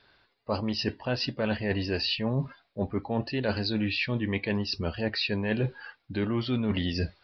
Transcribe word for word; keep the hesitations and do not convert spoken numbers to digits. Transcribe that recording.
Parmi ses principales réalisations, on peut compter la résolution du mécanisme réactionnel de l'ozonolyse.